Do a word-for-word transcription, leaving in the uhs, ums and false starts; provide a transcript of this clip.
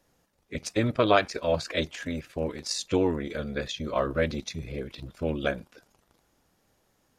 It's impolite to ask a tree for its story unless you are ready to hear it in full length.